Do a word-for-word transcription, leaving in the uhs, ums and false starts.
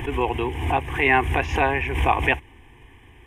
de Bordeaux après un passage par Berthier.